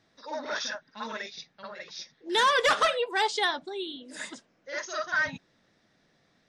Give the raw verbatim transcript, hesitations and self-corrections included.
Oh, Russia. I want to eat you. I want to eat you. No, don't eat Russia, please. It's so tiny.